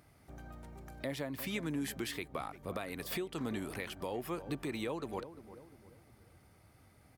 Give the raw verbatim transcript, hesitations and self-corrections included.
Er zijn vier menus beschikbaar, waarbij in het filtermenu rechtsboven de periode wordt